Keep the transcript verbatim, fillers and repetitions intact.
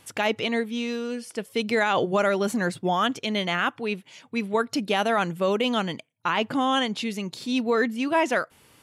Skype interviews to figure out what our listeners want in an app. We've we've worked together on voting on an icon and choosing keywords. You guys are